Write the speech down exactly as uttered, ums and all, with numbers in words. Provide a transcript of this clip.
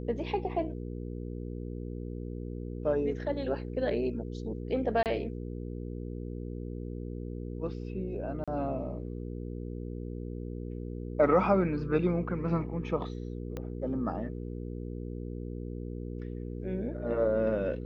فدي حاجة حلوة، دي طيب تخلي الواحد كده ايه مبسوط. انت بقى ايه؟ بصي انا الراحة بالنسبة لي ممكن مثلا اكون شخص بروح اتكلم معاه، مم. آه